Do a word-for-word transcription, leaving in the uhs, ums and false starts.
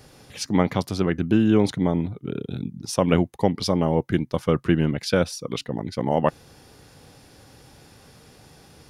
Ska man kasta sig iväg till bion? Ska man eh, samla ihop kompisarna och pynta för Premium Access? Eller ska man liksom avvakta?